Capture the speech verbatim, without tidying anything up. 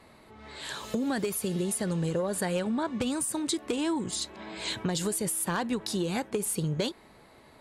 Uma descendência numerosa é uma bênção de Deus. Mas você sabe o que é descendente?